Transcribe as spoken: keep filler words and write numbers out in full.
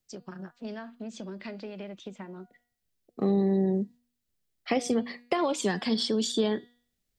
喜欢的。你呢？你喜欢看这一类的题材吗？嗯，还行吧，但我喜欢看修仙。